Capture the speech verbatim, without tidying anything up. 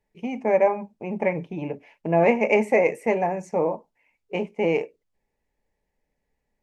Y todo era un- intranquilo. Una vez ese se lanzó, este,